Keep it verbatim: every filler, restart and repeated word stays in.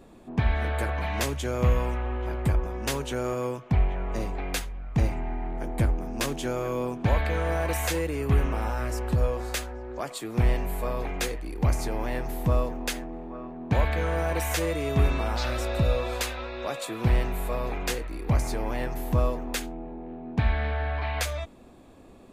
I got my mojo, I got my mojo. Hey, hey, I got my mojo. Walking around the city with my eyes closed. Watch your info, baby, watch your info. Walking around the city with my eyes closed. Watch your info, baby, watch your info.